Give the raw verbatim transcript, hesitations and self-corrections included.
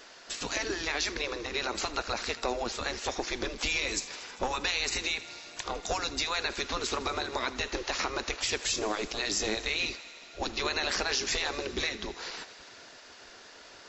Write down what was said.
السؤال اللي عجبني من دليل مصدق الحقيقة هو سؤال صحفي بامتياز. هو بقى يا سيدي نقولوا الديوانة في تونس ربما المعدات نتاعها ما تكشفش نوعية الأجهزة هذه، والديوانة اللي خرج فيها من بلاده